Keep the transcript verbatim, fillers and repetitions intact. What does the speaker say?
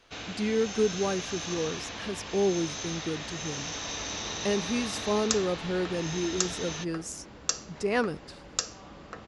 dear good wife of yours has always been good to him, and he's fonder of her than he is of his. Damn it.